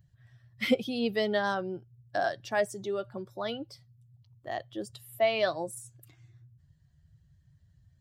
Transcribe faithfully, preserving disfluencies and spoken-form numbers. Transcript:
He even um, uh, tries to do a complaint that just fails.